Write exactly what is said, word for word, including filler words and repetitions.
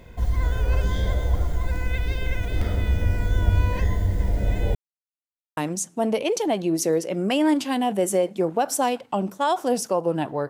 When the internet users in mainland China visit your website on Cloudflare's global network,